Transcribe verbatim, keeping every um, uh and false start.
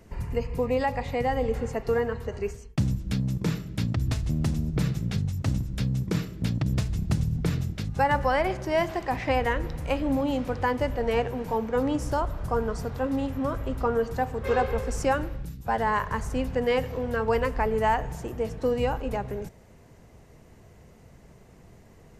Descubrí la carrera de licenciatura en obstetricia. Para poder estudiar esta carrera es muy importante tener un compromiso con nosotros mismos y con nuestra futura profesión para así tener una buena calidad de estudio y de aprendizaje.